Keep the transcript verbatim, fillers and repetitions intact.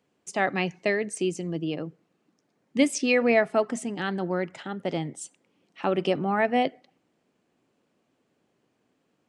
start my third season with you. This year we are focusing on the word confidence. How to get more of it?